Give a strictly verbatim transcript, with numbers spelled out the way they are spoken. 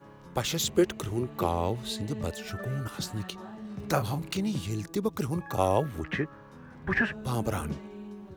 پشس پیٹھ کرہُن کاو سٕندِ بدشگون آسنٕکہِ توہُم كِنہِ ییلہِ تہِ بہٕ کرہُن کاو وُچھہِ ، بہٕ چھُس بامبران ۔